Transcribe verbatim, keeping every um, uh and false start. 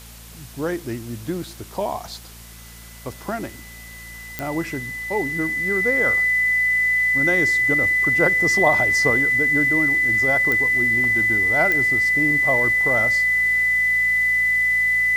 greatly reduce the cost of printing. Now we should, oh, you're, you're there. Renee is going to project the slides, so you're, that you're doing exactly what we need to do. That is a steam-powered press.